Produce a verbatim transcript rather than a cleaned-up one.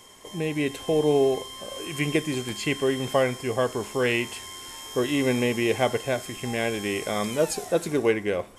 maybe a total, uh, if you can get these really cheap, or even find them through Harbor Freight, or even maybe a Habitat for Humanity, um, that's that's a good way to go.